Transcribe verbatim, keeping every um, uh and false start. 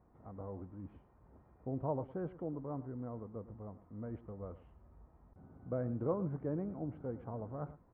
aan de Hoge Dries. Rond half zes kon de brandweer melden dat de brand meester was. Bij een droneverkenning omstreeks half acht